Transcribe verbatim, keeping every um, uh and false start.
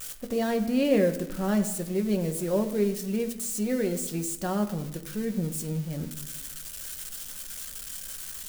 But the idea of the price of living as the Orgreaves lived seriously startled the prudence in him.